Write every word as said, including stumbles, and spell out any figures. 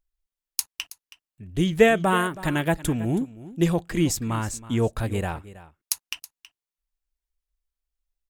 Dithemba kana Gatumu niho Christmas yokagira.